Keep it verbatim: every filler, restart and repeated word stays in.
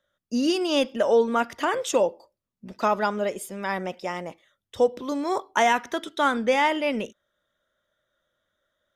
iyi niyetli olmaktan çok bu kavramlara isim vermek yani toplumu ayakta tutan değerlerini